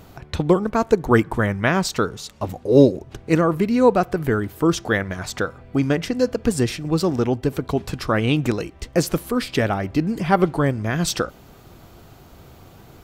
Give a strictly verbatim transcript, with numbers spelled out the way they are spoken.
to learn about the great grandmasters of old. In our video about the very first grandmaster, we mentioned that the position was a little difficult to triangulate, as the first Jedi didn't have a grandmaster.